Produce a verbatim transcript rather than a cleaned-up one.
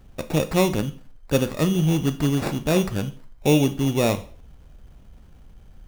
Kurt told him that if only he would do as he bade him, all would be well.